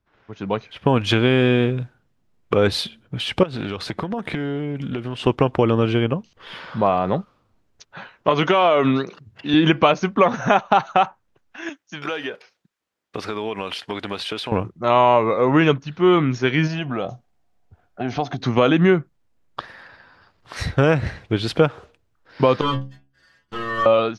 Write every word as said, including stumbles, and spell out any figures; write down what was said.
Pourquoi tu te braques? Je sais pas, on dirait. Bah, je je sais pas, c'est- genre, c'est commun que l'avion soit plein pour aller en Algérie, non? Bah non. En tout cas, euh, il est pas assez plein. Petite blague. Pas très drôle, là, je te moque de ma situation, là. Non, bah, oui, un petit peu, mais c'est risible. Je pense que tout va aller mieux. Ouais, mais j'espère. Bah attends,